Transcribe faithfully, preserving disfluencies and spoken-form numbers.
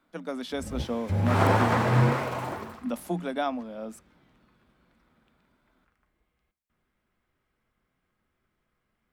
של כזה שש עשרה שעות, דפוק לגמרי, אז...